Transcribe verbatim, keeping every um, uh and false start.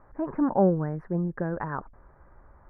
Take them always when you go out.